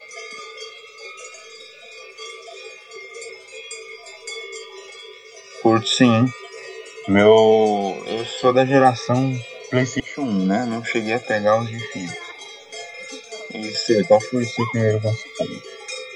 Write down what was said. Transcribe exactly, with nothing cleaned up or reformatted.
Curto sim. Meu... Eu sou da geração PlayStation um, né? Não cheguei a pegar os de fim. E você, qual foi o seu primeiro console?